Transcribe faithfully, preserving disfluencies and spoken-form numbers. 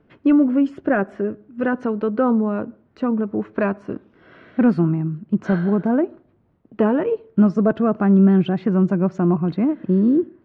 Nie mógł wyjść z pracy. Wracał do domu, a ciągle był w pracy. Rozumiem. I co było dalej? Dalej? No zobaczyła pani męża siedzącego w samochodzie i...